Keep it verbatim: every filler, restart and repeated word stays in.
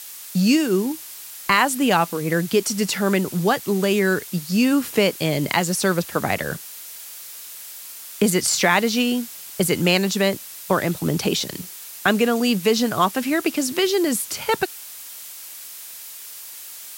You, as the operator, get to determine what layer you fit in as a service provider. Is it strategy? Is it management or implementation? I'm going to leave vision off of here because vision is typical.